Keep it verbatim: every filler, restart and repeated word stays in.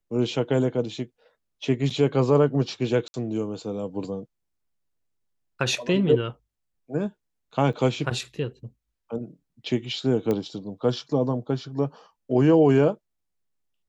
Böyle şakayla karışık çekiçle kazarak mı çıkacaksın diyor mesela buradan. Kaşık değil miydi o? Ne? Ha, kaşık. Kaşık diye hatırlıyorum. Ben çekiçle karıştırdım. Kaşıkla adam kaşıkla oya oya